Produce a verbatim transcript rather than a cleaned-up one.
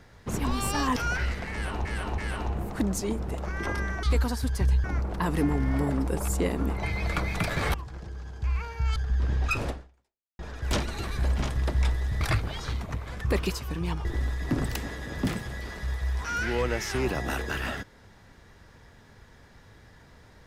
Siamo salvi. Fuggite. Che cosa succede? Avremo un mondo assieme. Perché ci fermiamo? Buonasera, Barbara.